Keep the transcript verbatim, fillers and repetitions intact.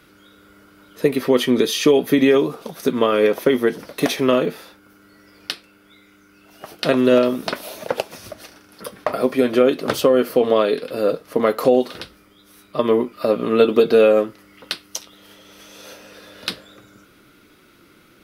Thank you for watching this short video of the, my favorite kitchen knife, and um, I hope you enjoyed. I'm sorry for my uh, for my cold. I'm a, I'm a little bit uh,